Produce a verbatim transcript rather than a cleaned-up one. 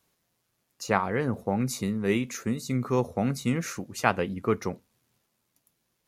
假刃黄芩为唇形科黄芩属下的一个种。